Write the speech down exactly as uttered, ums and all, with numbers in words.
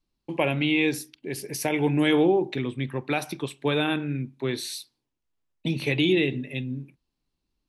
Para mí es, es, es algo nuevo que los microplásticos puedan, pues, ingerir en, en